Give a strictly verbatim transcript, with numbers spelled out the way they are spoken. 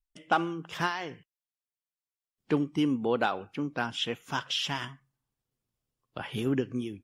tâm khai, trung tim bộ đầu chúng ta sẽ phát sáng và hiểu được nhiều